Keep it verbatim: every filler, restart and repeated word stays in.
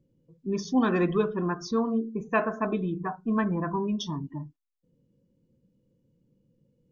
Nessuna delle due affermazioni è stata stabilita in maniera convincente.